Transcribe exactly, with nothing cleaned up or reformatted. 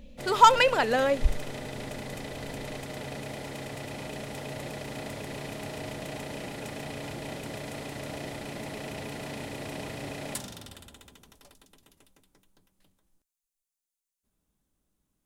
คือห้องไม่เหมือนเลย